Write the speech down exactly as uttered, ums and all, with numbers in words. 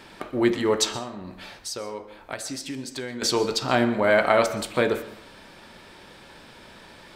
with your tongue. So I see students doing this all the time, where I ask them to play the